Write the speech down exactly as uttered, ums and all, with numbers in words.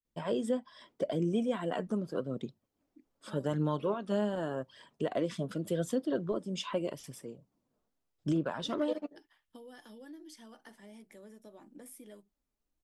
عايزة تقللي على قد ما تقدري. فده آه. الموضوع ده لأ رخم، فأنتِ غسالة الأطباق دي مش حاجة أساسية. ليه بقى؟ عشان ما هي هو هو انا مش هوقف عليها الجوازة طبعا، بس لو